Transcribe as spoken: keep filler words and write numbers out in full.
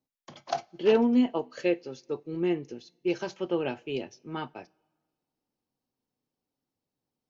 Reúne objetos, documentos, viejas fotografías, mapas.